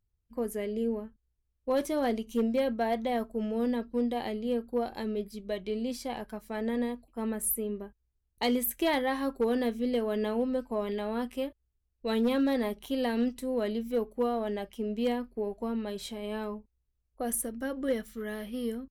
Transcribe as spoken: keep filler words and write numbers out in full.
kozaliwa. Wote walikimbia baada ya kumuona punda aliyekuwa amejibadilisha akafanana kama simba. Alisikia raha kuona vile wanaume kwa wanawake, wanyama na kila mtu walivyokuwa wanakimbia kuokoa maisha yao. Kwa sababu ya furaha hiyo,